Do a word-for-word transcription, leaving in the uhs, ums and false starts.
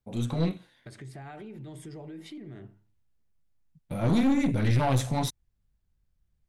Deux secondes. Parce que ça arrive dans ce genre de film. Ah oui, oui, oui, bah les gens restent coincés.